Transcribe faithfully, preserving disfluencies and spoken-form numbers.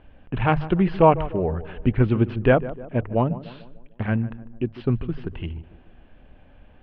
It has to be sought for because of its depth at once and its simplicity.